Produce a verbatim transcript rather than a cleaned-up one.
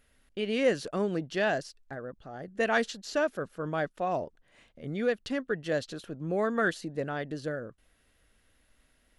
"It is only just," I replied, "that I should suffer for my fault, and you have tempered justice with more mercy than I deserve."